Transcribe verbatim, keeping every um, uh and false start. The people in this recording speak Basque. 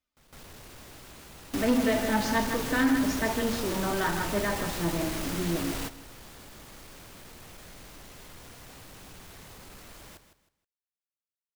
Behin bertan sartutan, ez dakizu nola aterako zaren, dio.